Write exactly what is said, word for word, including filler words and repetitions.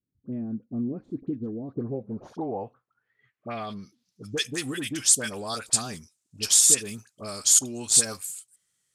And unless the kids are walking home from school, um, they, they really do spend a lot of time just sitting. Uh, schools have